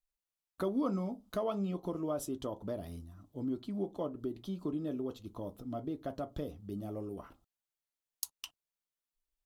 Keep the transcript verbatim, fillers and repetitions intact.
Kawuono ka wang'iyo kor lwasi to ok ber ahinya, omiyo kiwuok ot bed kiikori ne luoch gi koth ma be kata pe be nyalo lwar.